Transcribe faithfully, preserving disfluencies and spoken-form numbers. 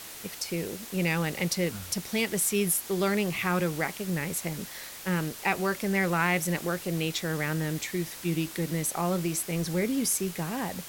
too, you know, and, and to, to plant the seeds, learning how to recognize him um, at work in their lives and at work in nature around them, truth, beauty, goodness, all of these things. Where do you see God